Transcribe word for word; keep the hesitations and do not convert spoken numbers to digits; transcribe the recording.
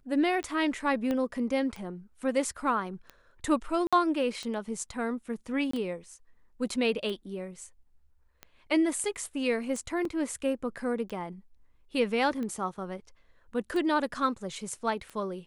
The Maritime Tribunal condemned him, for this crime, to a prolongation of his term for three years, which made eight years. In the sixth year his turn to escape occurred again. He availed himself of it, but could not accomplish his flight fully.